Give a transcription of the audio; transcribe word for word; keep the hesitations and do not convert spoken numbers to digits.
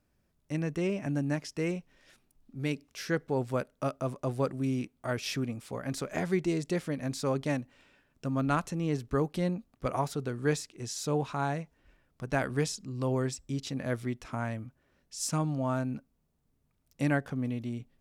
in a day, and the next day make triple of what uh, of, of what we are shooting for. And so every day is different. And so again, the monotony is broken, but also the risk is so high, but that risk lowers each and every time someone in our community